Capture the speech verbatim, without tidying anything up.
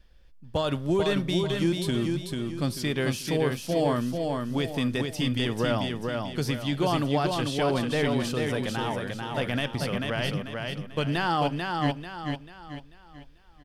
But wouldn't, but be, wouldn't YouTube be YouTube considered consider short form, form within the within T V realm? Because if you go and watch a show in there, usually it's like an hour, like an episode, right? But now, but now,